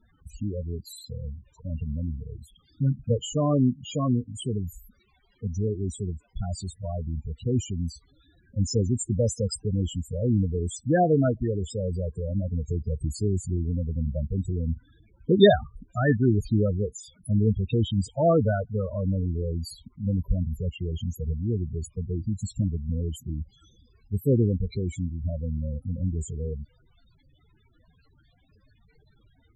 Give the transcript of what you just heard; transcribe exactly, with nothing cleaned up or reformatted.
a few other uh, quantum many ways. Mm-hmm. But Sean, Sean sort of adroitly sort of passes by the implications and says it's the best explanation for our universe. Yeah, there might be other cells out there. I'm not going to take that too seriously. We're never going to bump into them. But yeah, I agree with you, Everett. And the implications are that there are many ways, many quantum fluctuations that have yielded this, but they, he just kind of ignores the, the further implications of having uh, an endless array.